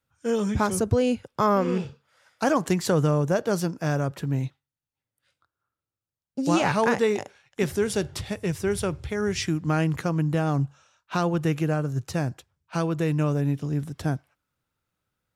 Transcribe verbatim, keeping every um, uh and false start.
I don't think Possibly. So. Um, I don't think so, though. That doesn't add up to me. Why, yeah. How would I, they? If there's a te- if there's a parachute mine coming down, how would they get out of the tent? How would they know they need to leave the tent?